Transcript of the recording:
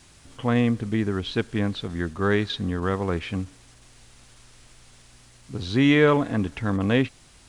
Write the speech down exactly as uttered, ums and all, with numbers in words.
claim to be the recipients of your grace and your revelation, the zeal and determination